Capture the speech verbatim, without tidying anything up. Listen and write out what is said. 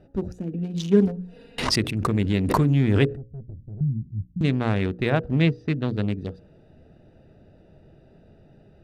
pour saluer Giono. C'est une comédienne connue et réputée au cinéma et au théâtre, mais c'est dans un exercice